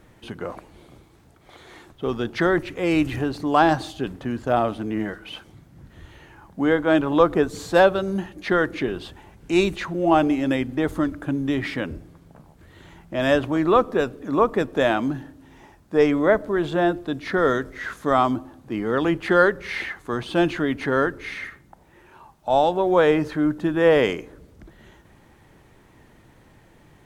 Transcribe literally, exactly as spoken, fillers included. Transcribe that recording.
ago. So the church age has lasted two thousand years. We are going to look at seven churches, each one in a different condition. And as we looked at look at them, they represent the church from the early church, first century church, all the way through today.